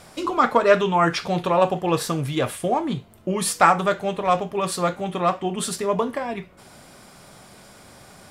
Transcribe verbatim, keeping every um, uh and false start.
Assim como a Coreia do Norte controla a população via fome, o Estado vai controlar a população, vai controlar todo o sistema bancário.